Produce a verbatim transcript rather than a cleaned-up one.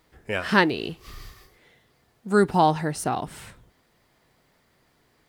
Yeah. Honey. RuPaul herself.